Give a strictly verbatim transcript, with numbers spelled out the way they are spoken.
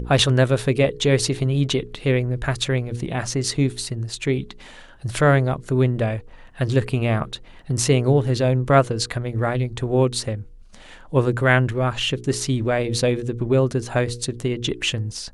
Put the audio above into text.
I shall never forget Joseph in Egypt hearing the pattering of the ass's hoofs in the street, and throwing up the window and looking out and seeing all his own brothers coming riding towards him, or the grand rush of the sea waves over the bewildered hosts of the Egyptians.